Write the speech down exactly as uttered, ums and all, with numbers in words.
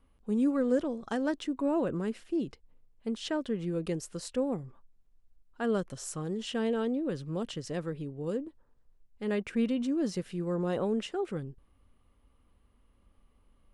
When you were little, I let you grow at my feet and sheltered you against the storm. I let the sun shine on you as much as ever he would, and I treated you as if you were my own children.